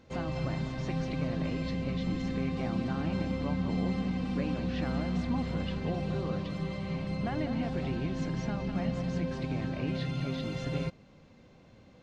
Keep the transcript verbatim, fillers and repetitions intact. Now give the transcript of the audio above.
Southwest six to gale eight, occasionally severe gale nine in Rockall, rain or showers, moderate or good. Malin Hebrides, southwest six to gale eight, occasionally severe